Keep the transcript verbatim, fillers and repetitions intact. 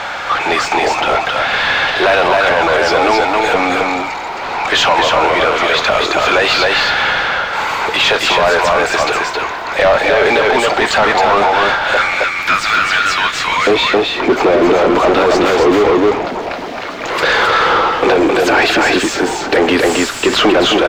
Nächsten Montag. Leider noch keine neue Sendung. Ähm, wir schauen mal wieder, vielleicht da ist. Vielleicht, vielleicht, ich schätze mal der zwanzigste Ja, in der U S B-Tagewoche. Das werden wir so zu euch. Mit einer brandheißen Folge. Und dann, dann sage ich, was ist, dann geht es schon ganz schnell